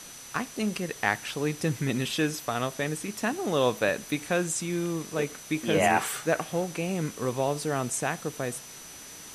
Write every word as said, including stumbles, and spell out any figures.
I think it actually diminishes Final Fantasy X a little bit because you like because yeah. that whole game revolves around sacrifice.